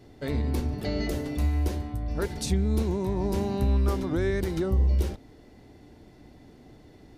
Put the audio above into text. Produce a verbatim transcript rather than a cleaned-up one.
Heard the tune on the radio.